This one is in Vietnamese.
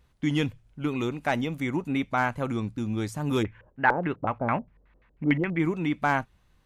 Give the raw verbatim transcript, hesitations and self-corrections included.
Tuy nhiên, lượng lớn ca nhiễm virus Nipah theo đường từ người sang người đã được báo cáo. Người nhiễm virus Nipah